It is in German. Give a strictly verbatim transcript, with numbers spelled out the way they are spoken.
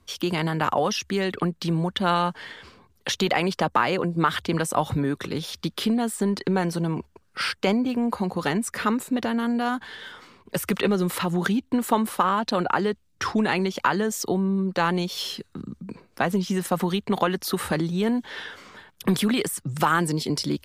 gegeneinander ausspielt und die Mutter steht eigentlich dabei und macht dem das auch möglich. Die Kinder sind immer in so einem ständigen Konkurrenzkampf miteinander. Es gibt immer so einen Favoriten vom Vater und alle tun eigentlich alles, um da nicht, weiß ich nicht, diese Favoritenrolle zu verlieren. Und Julie ist wahnsinnig intelligent.